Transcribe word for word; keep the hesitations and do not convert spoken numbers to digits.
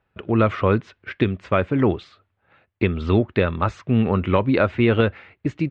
Olaf Scholz stimmt zweifellos. Im Sog der Masken- und Lobbyaffäre ist die